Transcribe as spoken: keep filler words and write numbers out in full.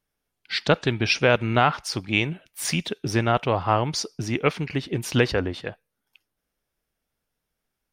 Statt den Beschwerden nachzugehen, zieht Senator Harms sie öffentlich ins Lächerliche.